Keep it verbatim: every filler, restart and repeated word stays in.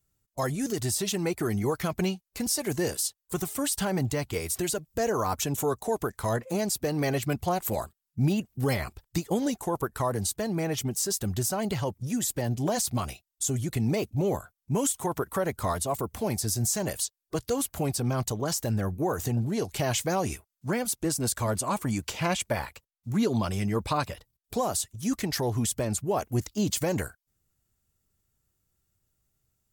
Are you the decision maker in your company? Consider this. For the first time in decades, there's a better option for a corporate card and spend management platform. Meet Ramp, the only corporate card and spend management system designed to help you spend less money so you can make more. Most corporate credit cards offer points as incentives, but those points amount to less than their worth in real cash value. Ramp's business cards offer you cash back, real money in your pocket. Plus, you control who spends what with each vendor.